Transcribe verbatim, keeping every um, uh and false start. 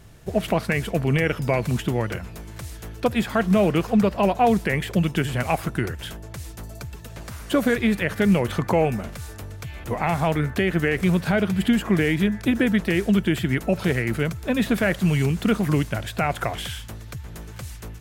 De opslagtanks op Bonaire gebouwd moesten worden. Dat is hard nodig omdat alle oude tanks ondertussen zijn afgekeurd. Zover is het echter nooit gekomen. Door aanhoudende tegenwerking van het huidige bestuurscollege is B B T ondertussen weer opgeheven en is de vijftien miljoen teruggevloeid naar de staatskas.